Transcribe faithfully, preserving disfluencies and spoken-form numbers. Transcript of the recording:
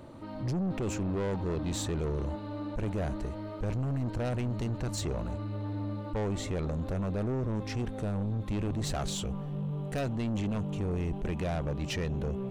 Giunto sul luogo disse loro: pregate per non entrare in tentazione. Poi si allontanò da loro circa un tiro di sasso, cadde in ginocchio e pregava dicendo: